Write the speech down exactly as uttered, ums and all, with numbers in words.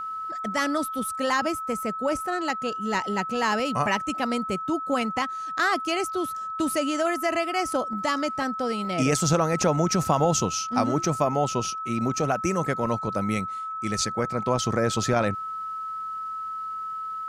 danos tus claves, te secuestran la, la, la clave y ah. prácticamente tu cuenta. Ah, ¿quieres tus, tus seguidores de regreso? Dame tanto dinero. Y eso se lo han hecho a muchos famosos, uh-huh. a muchos famosos y muchos latinos que conozco también. Y les secuestran todas sus redes sociales.